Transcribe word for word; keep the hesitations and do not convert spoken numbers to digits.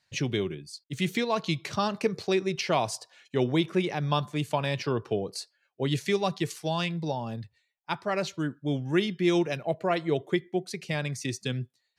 builders. If you feel like you can't completely trust your weekly and monthly financial reports, or you feel like you're flying blind, Apparatus will rebuild and operate your QuickBooks accounting system